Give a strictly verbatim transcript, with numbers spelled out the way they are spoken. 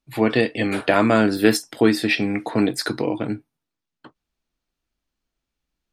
wurde im damals westpreußischen Konitz geboren.